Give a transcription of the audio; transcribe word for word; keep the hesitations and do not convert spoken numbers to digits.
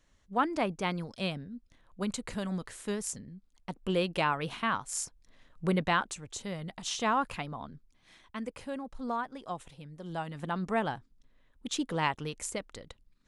One day Daniel M went to Colonel Macpherson at Blairgowrie House. When about to return, a shower came on, and the Colonel politely offered him the loan of an umbrella, which he gladly accepted.